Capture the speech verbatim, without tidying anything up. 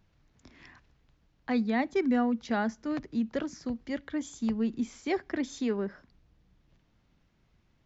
а я тебя участвует итр супер красивый из всех красивых